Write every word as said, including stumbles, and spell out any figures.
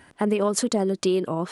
And they also tell a tale of